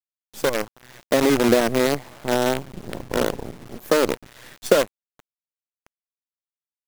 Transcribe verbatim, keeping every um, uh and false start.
So, and even down here, uh, uh, further. So,